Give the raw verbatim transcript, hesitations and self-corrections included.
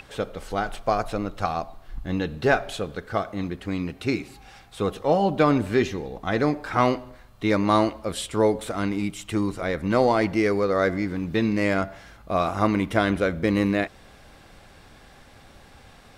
except the flat spots on the top and the depths of the cut in between the teeth. So it's all done visual. I don't count the amount of strokes on each tooth. I have no idea whether I've even been there, uh, how many times I've been in that.